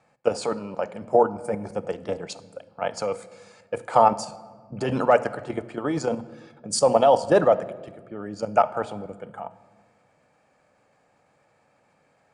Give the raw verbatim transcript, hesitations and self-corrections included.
the certain like important things that they did or something, right? So if, if Kant didn't write the Critique of Pure Reason and someone else did write the Critique of Pure Reason, that person would have been Kant.